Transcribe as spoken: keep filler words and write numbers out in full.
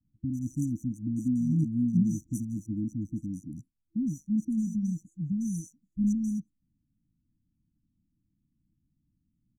But I feel like maybe you understood it as the winter situation. Yeah, I think it was that, and then